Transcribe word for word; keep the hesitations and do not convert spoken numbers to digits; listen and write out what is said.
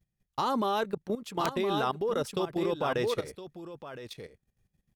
આ માર્ગ પૂંચ માટે લાંબો રસ્તો પૂરો પાડે છે.